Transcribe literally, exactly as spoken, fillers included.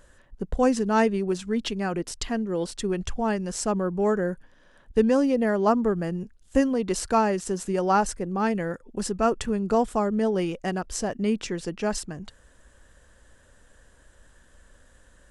The poison ivy was reaching out its tendrils to entwine the summer border. The millionaire lumberman, thinly disguised as the Alaskan miner, was about to engulf our Millie and upset nature's adjustment.